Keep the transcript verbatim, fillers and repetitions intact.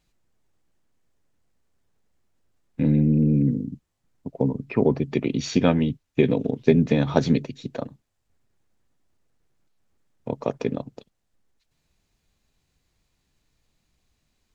うーん。この今日出てる石神っていうのも全然初めて聞いたな。若手なんだ。